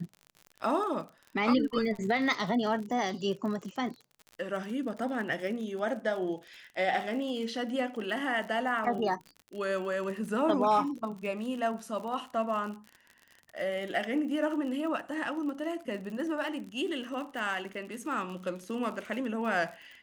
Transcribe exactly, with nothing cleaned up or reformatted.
آه، مع إن آه. بالنسبة لنا أغاني وردة دي قمة الفن. رهيبة طبعًا، أغاني وردة و آآ أغاني شادية كلّها دلع و شادية. و و وهزار صباح. وحلوة وجميلة وصباح طبعًا. آآ الأغاني دي رغم إن هي وقتها أول ما طلعت كانت بالنسبة بقى للجيل اللي هو بتاع اللي كان بيسمع أم كلثوم وعبد الحليم اللي هو